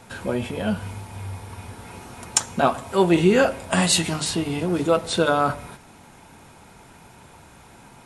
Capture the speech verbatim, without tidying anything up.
way here. Now over here, as you can see here, we got uh,